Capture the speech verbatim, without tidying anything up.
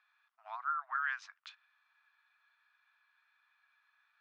Water, where is it?